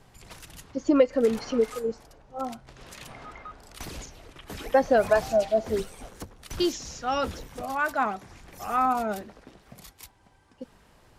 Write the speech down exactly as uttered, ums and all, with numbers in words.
His teammate's coming, his teammate's coming. Oh. Best up, best up, best up. He sucks, bro. I got fraud.